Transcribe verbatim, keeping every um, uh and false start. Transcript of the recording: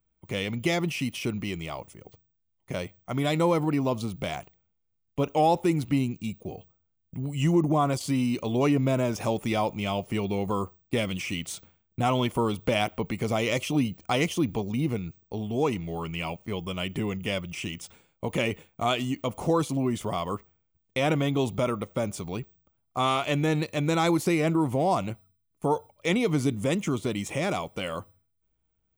Okay, I mean, Gavin Sheets shouldn't be in the outfield. Okay, I mean, I know everybody loves his bat, but all things being equal, you would want to see Eloy Jimenez healthy out in the outfield over Gavin Sheets, not only for his bat, but because I actually I actually believe in Eloy more in the outfield than I do in Gavin Sheets. Okay, uh, you, of course, Luis Robert, Adam Engels better defensively, uh, and then and then I would say Andrew Vaughn for any of his adventures that he's had out there.